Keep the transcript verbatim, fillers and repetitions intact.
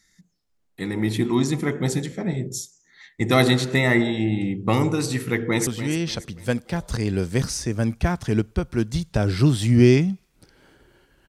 Ele emite luz em frequências diferentes. Então a gente tem aí bandas de frequências. Josué, chapitre vingt-quatre et le verset vingt-quatre, et le peuple dit à Josué,